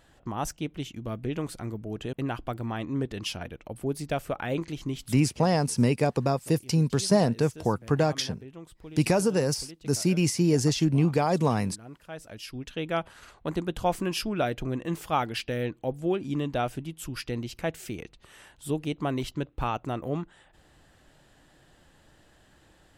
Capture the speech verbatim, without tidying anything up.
maßgeblich über Bildungsangebote in Nachbargemeinden mitentscheidet, obwohl sie dafür eigentlich nicht. These plants make up about fifteen percent of pork production. Because of this, the C D C has issued new guidelines. Landkreis als Schulträger und den betroffenen Schulleitungen in Frage stellen, obwohl ihnen dafür die Zuständigkeit fehlt. So geht man nicht mit Partnern um.